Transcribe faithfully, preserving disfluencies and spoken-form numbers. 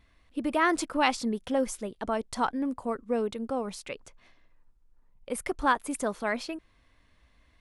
He began to question me closely about Tottenham Court Road and Gower Street. Is Kaplazzi still flourishing?